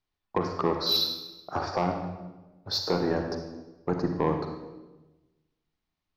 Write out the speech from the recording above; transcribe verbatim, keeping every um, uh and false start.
Wrth gwrs, a phan ystyried wedi bod.